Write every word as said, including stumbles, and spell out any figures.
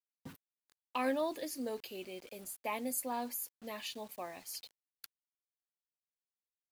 Arnold is located in Stanislaus National Forest.